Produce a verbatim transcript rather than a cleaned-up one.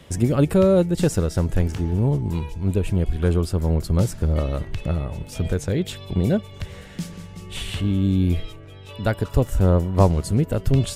Adică de ce să lăsăm Thanksgiving-ul? Îmi dă și mie prilejul să vă mulțumesc că a, sunteți aici cu mine și dacă tot v-a mulțumit, atunci